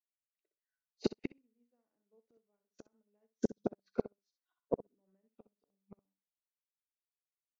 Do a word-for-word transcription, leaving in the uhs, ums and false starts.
Sophie, Lisa en Lotte waren samen leidsters bij de scouts op het moment van het ongeval.